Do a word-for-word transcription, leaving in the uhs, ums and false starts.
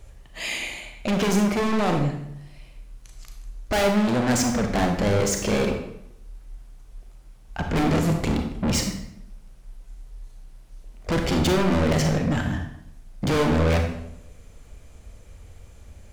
¿En qué sentido larga? Para mí lo más importante es que aprendas de ti mismo. Porque yo no voy a saber nada. Yo no voy a